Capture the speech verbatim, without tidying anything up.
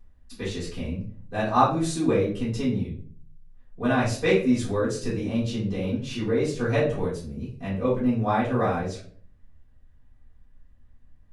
auspicious king, that Abu Suwaid continued. When I spake these words to the ancient dame, she raised her head towards me, and opening wide her eyes,